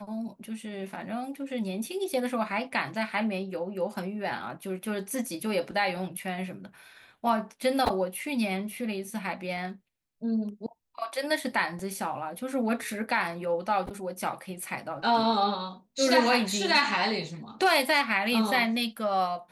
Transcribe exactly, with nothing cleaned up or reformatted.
就是反正就是年轻一些的时候还敢在海里面游游很远啊，就是就是自己就也不带游泳圈什么的。哇，真的，我去年去了一次海边，嗯，我真的是胆子小了，就是我只敢游到就是我脚可以踩到嗯嗯地，嗯，嗯是就是在海是在我已经海里是吗？对在海里，在嗯那个